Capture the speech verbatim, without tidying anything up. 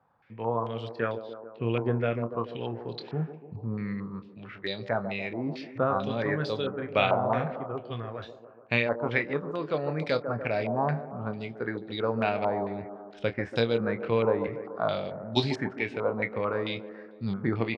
Bola máš odtiaľ tú legendárnu profilovú fotku? Hmm, už viem, kam mieríš. Táto Áno, to je to mesto je pri Barma. kanálach dokonale. Hej, akože je to celkom unikátna krajina, že niektorí ju prirovnávajú k takej Severnej Kórei, a buddhistickej Severnej Kórei v juhovýchodnej